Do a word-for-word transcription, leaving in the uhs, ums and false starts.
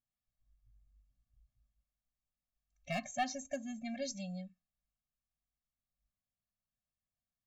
Как Саше сказать с днем рождения?